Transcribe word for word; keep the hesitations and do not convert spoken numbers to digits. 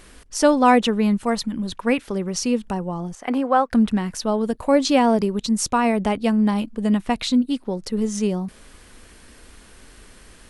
So large a reinforcement was gratefully received by Wallace, and he welcomed Maxwell with a cordiality which inspired that young knight with an affection equal to his zeal.